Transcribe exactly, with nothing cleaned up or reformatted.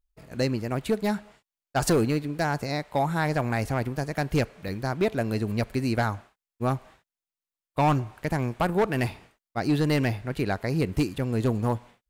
Ở đây mình sẽ nói trước nhá. Giả sử như chúng ta sẽ có hai cái dòng này, sau này chúng ta sẽ can thiệp để chúng ta biết là người dùng nhập cái gì vào, đúng không? Còn cái thằng password này này và username này nó chỉ là cái hiển thị cho người dùng thôi.